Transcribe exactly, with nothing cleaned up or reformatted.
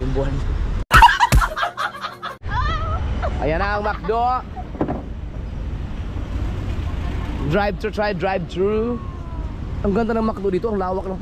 Yung buwan. Ayan na ang McDo. Drive-thru, try drive-thru. Ang ganda ng McDo dito, ang lawak ng